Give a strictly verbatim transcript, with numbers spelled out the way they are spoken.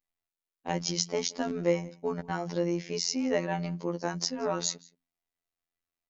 Existeix també un altre edifici de gran importància relacionat.